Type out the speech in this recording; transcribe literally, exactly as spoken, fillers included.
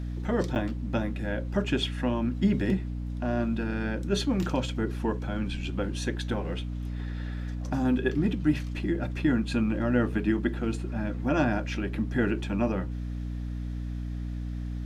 Power bank, bank uh, purchased from eBay, and uh, this one cost about four pounds, which is about six dollars. And it made a brief appearance in an earlier video because uh, when I actually compared it to another